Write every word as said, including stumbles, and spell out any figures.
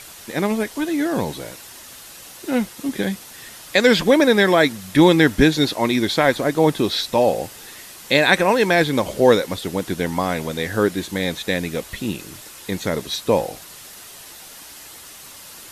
And I was like, where are the urinals at? Oh, okay. And there's women in there, like, doing their business on either side. So I go into a stall, and I can only imagine the horror that must have went through their mind when they heard this man standing up peeing inside of a stall.